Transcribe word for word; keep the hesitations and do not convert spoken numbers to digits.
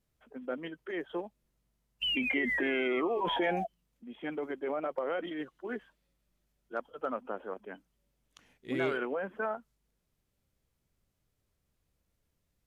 setenta mil pesos y que te usen diciendo que te van a pagar y después la plata no está, Sebastián. Una eh... vergüenza.